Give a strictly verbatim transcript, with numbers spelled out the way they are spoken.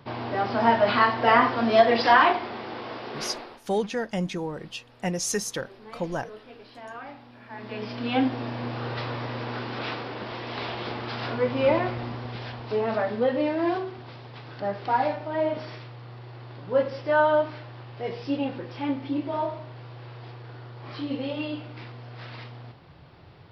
We also have a half bath on the other side. Folger and George, and a sister, Colette. We'll take a shower, hard day skiing. Over here, we have our living room, our fireplace, wood stove. We have seating for ten people, T V.